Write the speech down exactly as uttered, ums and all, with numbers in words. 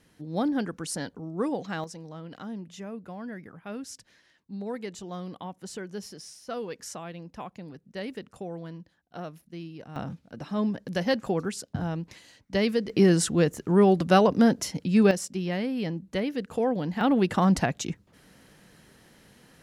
one hundred percent Rural Housing Loan. I'm Joe Garner, your host, mortgage loan officer. This is so exciting, talking with David Corwin of the uh, the home the headquarters. Um, David is with Rural Development, U S D A, and David Corwin. How do we contact you?